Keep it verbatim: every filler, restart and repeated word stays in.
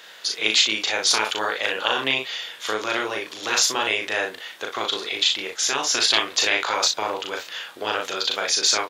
H D ten software and an Omni for literally less money than the Pro Tools H D Excel system today costs bundled with one of those devices. So